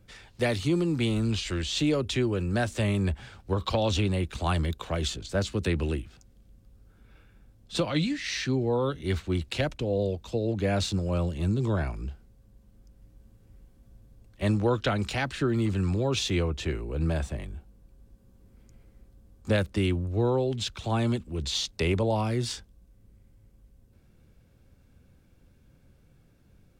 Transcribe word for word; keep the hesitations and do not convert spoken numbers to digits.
that human beings, through C O two and methane, were causing a climate crisis. That's what they believe. So are you sure if we kept all coal, gas, and oil in the ground and worked on capturing even more C O two and methane, that the world's climate would stabilize?